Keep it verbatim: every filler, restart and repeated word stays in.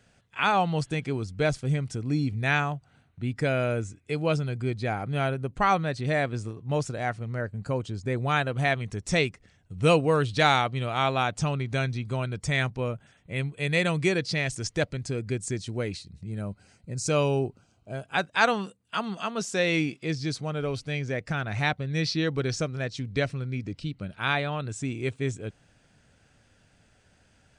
I almost think it was best for him to leave now because it wasn't a good job. Now, the problem that you have is most of the African-American coaches, they wind up having to take the worst job, you know, a la Tony Dungy going to Tampa, and, and they don't get a chance to step into a good situation, you know. And so uh, I, I don't – I'm, I'm going to say it's just one of those things that kind of happened this year, but it's something that you definitely need to keep an eye on to see if it's a –